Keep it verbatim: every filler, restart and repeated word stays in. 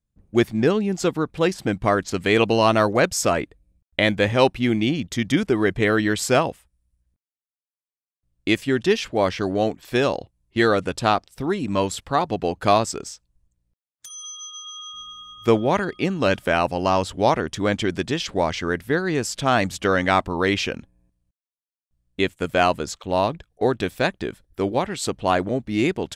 With millions of replacement parts available on our website and the help you need to do the repair yourself. If your dishwasher won't fill, here are the top three most probable causes. The water inlet valve allows water to enter the dishwasher at various times during operation. If the valve is clogged or defective, the water supply won't be able